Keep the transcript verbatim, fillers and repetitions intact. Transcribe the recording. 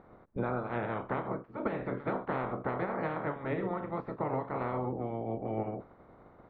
Não, não, é, o prova, tudo bem, se você é um prova, o prova é, é, é o meio onde você coloca lá o, o, o,